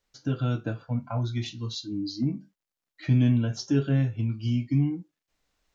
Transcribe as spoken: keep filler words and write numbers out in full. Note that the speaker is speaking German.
letztere davon ausgeschlossen sind, können letztere hingegen